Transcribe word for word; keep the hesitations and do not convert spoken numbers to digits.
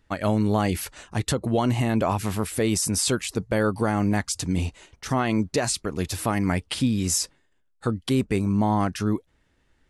my own life. I took one hand off of her face and searched the bare ground next to me, trying desperately to find my keys. Her gaping maw drew